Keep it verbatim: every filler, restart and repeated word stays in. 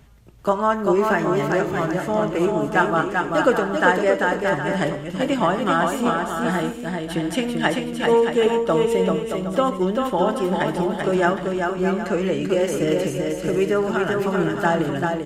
國安會發言人約翰科比回答話：一個重大嘅大嘅問題，呢啲海馬斯就係全稱係高機動性多管火箭系統，具有具有遠距離嘅射程，佢俾到可能風帶嚟帶嚟。